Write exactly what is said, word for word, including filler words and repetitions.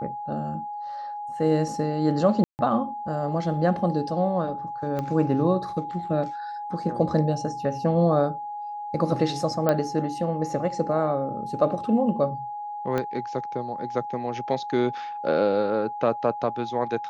ouais. Euh, c'est, c'est... Il y a des gens qui n'aiment pas, hein. Euh, moi, j'aime bien prendre le temps euh, pour que, pour aider l'autre, pour, euh, pour qu'il Ouais. comprenne bien sa situation euh, et qu'on réfléchisse ensemble à des solutions. Mais c'est vrai que c'est pas, euh, c'est pas pour tout le monde, quoi. Ouais, exactement, exactement. Je pense que tu as besoin d'être